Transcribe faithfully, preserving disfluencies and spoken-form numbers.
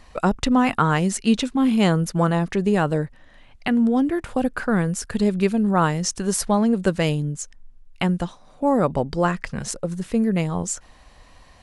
up to my eyes each of my hands one after the other, and wondered what occurrence could have given rise to the swelling of the veins and the horrible blackness of the fingernails.